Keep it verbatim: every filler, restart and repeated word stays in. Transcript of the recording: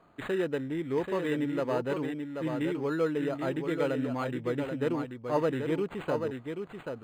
ವಿಷಯದಲ್ಲಿ ಲೋಪವೇನಿಲ್ಲವಾದರೂ ಇಲ್ಲಿ ಒಳ್ಳೊಳ್ಳೆಯ ಅಡಿಗೆಗಳನ್ನು ಮಾಡಿ ಬಡಿಸಿದರೂ ಅವರಿಗೆ ರುಚಿಸವರಿಗೆ ರುಚಿಸದು